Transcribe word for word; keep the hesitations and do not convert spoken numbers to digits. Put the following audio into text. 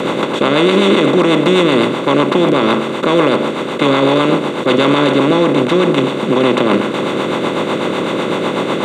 so a yehi e gure diine kono Touba, Kaolack, Tivaouane ko jamaji mawɗi joɗɗi ngoni toon.